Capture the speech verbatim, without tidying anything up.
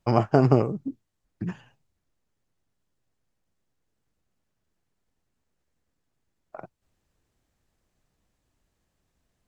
Mano,